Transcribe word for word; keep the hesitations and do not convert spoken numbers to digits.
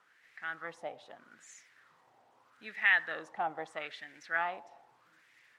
Conversations. You've had those conversations, right?